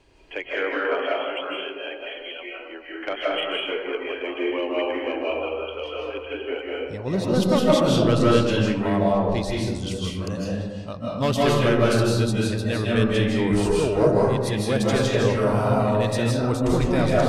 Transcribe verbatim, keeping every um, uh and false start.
take care of our customers and, and you know, your, your customers know what they do well, we do well. So it's, it's good. Yeah, well, let's, let's focus on the residential remodel P C systems for a minute. Uh, most everybody listening to this has never been to your store. It's in Westchester, Ohio, and it's in almost twenty thousand